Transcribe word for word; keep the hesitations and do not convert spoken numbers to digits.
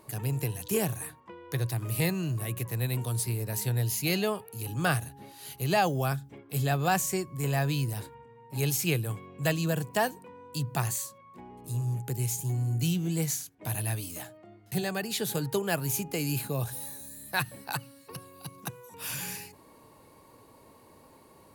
únicamente en la tierra. Pero también hay que tener en consideración el cielo y el mar. El agua es la base de la vida y el cielo da libertad y paz, imprescindibles para la vida. El amarillo soltó una risita y dijo...